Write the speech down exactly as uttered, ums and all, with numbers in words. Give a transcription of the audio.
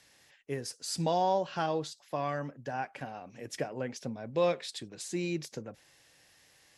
is small house farm dot com. It's got links to my books, to the seeds, to the